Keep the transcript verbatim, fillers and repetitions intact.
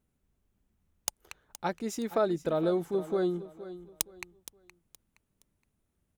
Aki sifa li traleu fue-fuein.